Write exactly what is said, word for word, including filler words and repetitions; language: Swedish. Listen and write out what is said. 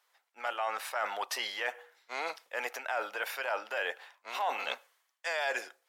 mellan fem och tio. Mm. En liten äldre förälder. Mm. Han är